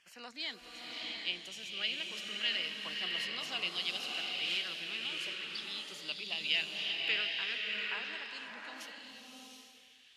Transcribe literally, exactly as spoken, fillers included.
lavarse los dientes. Entonces no hay la costumbre de, por ejemplo, si uno sale y no lleva su cartera, lo primero no, su espejitos, su lápiz labial, pero a ver, a ver la cartera, busca un cepillo.